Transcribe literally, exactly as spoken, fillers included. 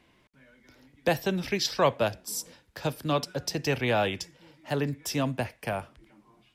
Bethan Rhys Roberts, Cyfnod y Tuduriaid, Helyntion Beca.